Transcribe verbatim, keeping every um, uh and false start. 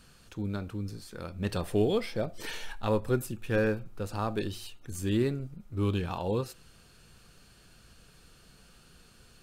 tun, dann tun sie es äh, metaphorisch, ja. Aber prinzipiell, das habe ich gesehen, würde ja aus.